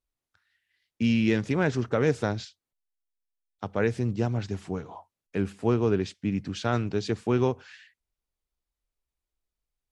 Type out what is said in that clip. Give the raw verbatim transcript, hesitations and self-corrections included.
Y encima de sus cabezas aparecen llamas de fuego, el fuego del Espíritu Santo, ese fuego